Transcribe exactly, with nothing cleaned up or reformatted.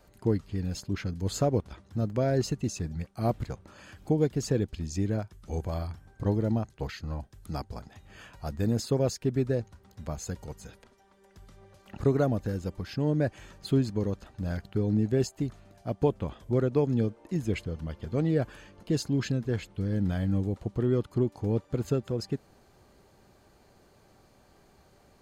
кој ќе не слушат во сабота на дваесет и седми април, кога ќе се репризира оваа програма точно на плане. А денес ова ќе биде Васе Коцев. Програмата ја започнуваме со изборот на актуелни вести, а потоа во редовниот извештај од Македонија ќе слушнете што е најново по првиот круг од претседателски